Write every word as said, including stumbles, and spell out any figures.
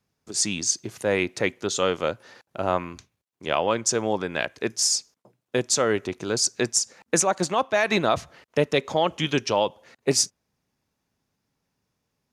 overseas if they take this over. Um, yeah, I won't say more than that. It's it's so ridiculous. It's it's like it's not bad enough that they can't do the job. It's